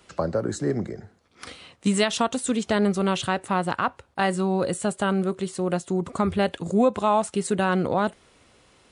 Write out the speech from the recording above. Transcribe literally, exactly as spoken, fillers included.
entspannter durchs Leben gehen. Wie sehr schottest du dich dann in so einer Schreibphase ab? Also ist das dann wirklich so, dass du komplett Ruhe brauchst? Gehst du da an einen Ort,